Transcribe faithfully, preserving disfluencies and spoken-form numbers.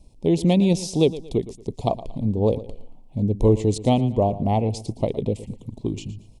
There's many a slip twixt the cup and the lip, and the poacher's gun brought matters to quite a different conclusion.